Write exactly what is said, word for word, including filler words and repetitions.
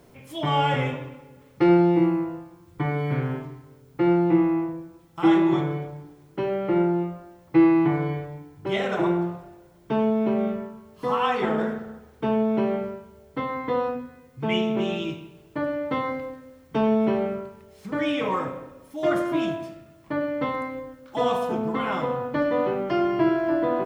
flying. I would get up higher, maybe three or four feet off the ground.